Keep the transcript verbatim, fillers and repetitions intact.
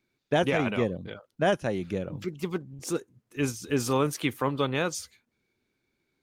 That's yeah, how you get them. Yeah. That's how you get them. But, but is is Zelensky from Donetsk?